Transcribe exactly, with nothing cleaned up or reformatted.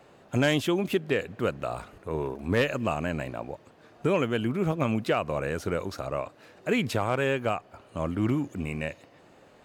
အနိုင်ရှုံးဖြစ်တဲ့အတွက်သာဟိုမဲအသာနဲ့နိုင်တာပေါ့ဒါကြောင့်လည်းပဲလူထုထောက်ခံမှုကျသွားတယ်ဆိုတဲ့ဥစ္စာတော့အဲ့ဒီဂျားတွေကနော်လူထုအနေနဲ့